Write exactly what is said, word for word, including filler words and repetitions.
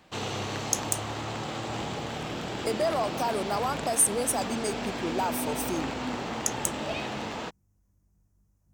Ebere Okaru na one person wey sabi make people laugh for film.